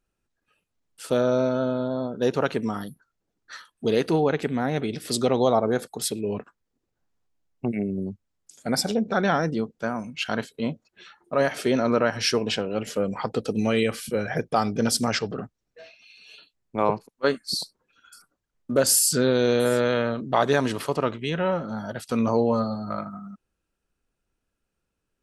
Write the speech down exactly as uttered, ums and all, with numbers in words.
فلقيته راكب معايا، ولقيته هو راكب معايا بيلف سجارة جوه العربية في الكرسي اللي ورا. مم. فأنا سلمت عليه عادي وبتاع مش عارف إيه. رايح فين؟ قال لي رايح الشغل، شغال في محطة المية في حتة عندنا اسمها شبرا. طب اه. كويس. بس آه، بعدها مش بفترة كبيرة آه، عرفت إن هو